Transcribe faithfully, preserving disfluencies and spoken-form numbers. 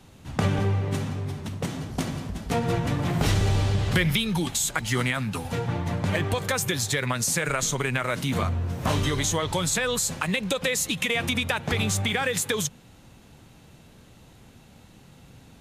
Benvinguts a Guioneando, el podcast dels germans Serra sobre narrativa, audiovisual consells, anècdotes i creativitat per inspirar els teus